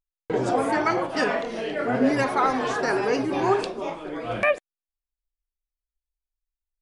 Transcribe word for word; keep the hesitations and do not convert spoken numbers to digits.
Het is een filmpje. Ik moet nu even anders stellen, weet je goed?